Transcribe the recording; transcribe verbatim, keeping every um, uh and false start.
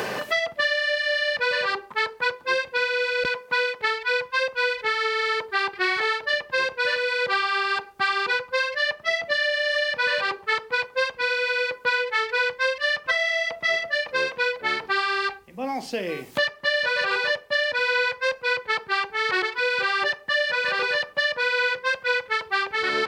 Et balancez.